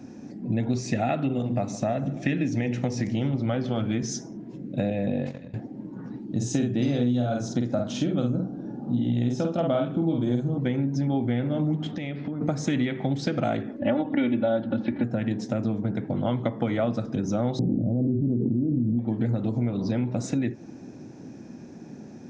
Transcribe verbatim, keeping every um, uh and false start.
negociado no ano passado. Felizmente conseguimos, mais uma vez, é, exceder aí as expectativas, né? E esse é o trabalho que o governo vem desenvolvendo há muito tempo em parceria com o SEBRAE. É uma prioridade da Secretaria de Estado de Desenvolvimento Econômico apoiar os artesãos. O governador Romeu Zema facilita